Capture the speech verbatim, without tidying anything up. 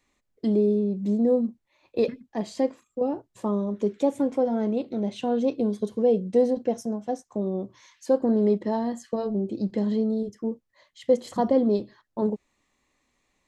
Les binômes et Mmh. à chaque fois, enfin peut-être quatre cinq fois dans l'année, on a changé et on se retrouvait avec deux autres personnes en face qu'on soit qu'on n'aimait pas, soit on était hyper gênés et tout. Je sais pas si tu te rappelles, mais en gros